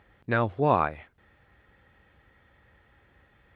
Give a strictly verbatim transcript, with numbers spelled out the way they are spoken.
Now why?